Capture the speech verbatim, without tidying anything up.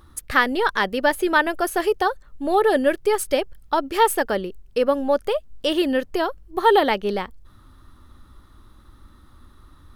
ସ୍ଥାନୀୟ ଆଦିବାସୀମାନଙ୍କ ସହିତ ମୋର ନୃତ୍ୟ ଷ୍ଟେପ୍ ଅଭ୍ୟାସ କଲି ଏବଂ ମୋତେ ଏହି ନୃତ୍ୟ ଭଲ ଲାଗିଲା।